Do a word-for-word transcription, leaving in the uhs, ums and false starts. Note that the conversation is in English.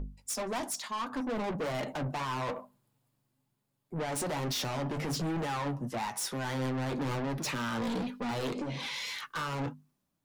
So let's talk a little bit about residential, because you know that's where I am right now with Tommy, right? Um,